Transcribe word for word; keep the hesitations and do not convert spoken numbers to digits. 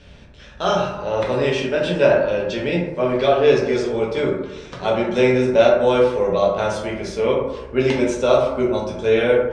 Ah, uh, funny you should mention that, uh, Jimmy. What we got here is Gears of War two. I've been playing this bad boy for about past week or so. Really good stuff, good multiplayer.